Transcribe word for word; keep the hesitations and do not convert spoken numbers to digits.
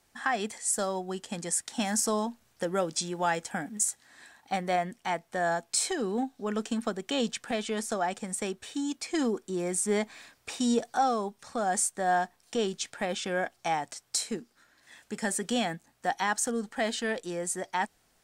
height, so we can just cancel the rho G Y terms. And then at the two, we're looking for the gauge pressure, so I can say P two is P O plus the gauge pressure at two. Because again, the absolute pressure is at